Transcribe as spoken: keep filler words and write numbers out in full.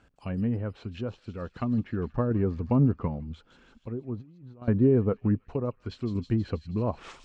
I may have suggested our coming to your party as the Bundercombes, but it was Eve's idea that we put up this little piece of bluff.